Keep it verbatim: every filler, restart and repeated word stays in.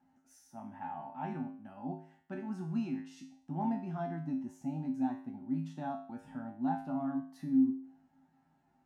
somehow. I don't know, but it was weird. She, the woman behind her did the same exact thing, reached out with her left arm to